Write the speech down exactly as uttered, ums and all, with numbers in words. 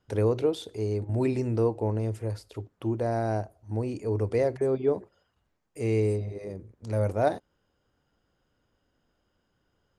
entre otros, eh, muy lindo, con una infraestructura muy europea, creo yo. Eh, la verdad,